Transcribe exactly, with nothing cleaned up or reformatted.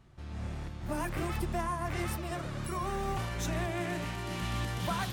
Вокруг тебя весь мир кружит.